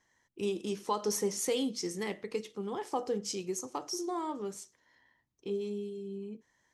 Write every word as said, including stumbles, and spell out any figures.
E, e fotos recentes, né? Porque, tipo, não é foto antiga, são fotos novas. E